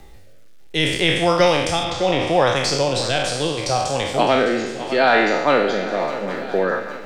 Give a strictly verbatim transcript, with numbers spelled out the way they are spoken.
If, if we're going top twenty-four, I think Sabonis is absolutely top twenty-four. Oh, yeah, he's one hundred percent top twenty-four.